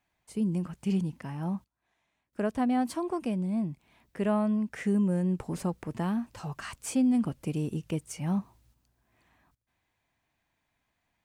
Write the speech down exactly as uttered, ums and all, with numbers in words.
수 있는 것들이니까요. 그렇다면 천국에는 그런 금은 보석보다 더 가치 있는 것들이 있겠지요.